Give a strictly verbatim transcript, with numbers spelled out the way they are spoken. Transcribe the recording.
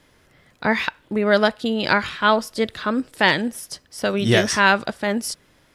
Our we were lucky. Our house did come fenced, so we yes. do have a fenced